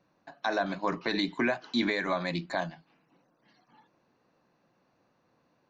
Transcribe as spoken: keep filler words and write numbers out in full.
A la mejor película iberoamericana.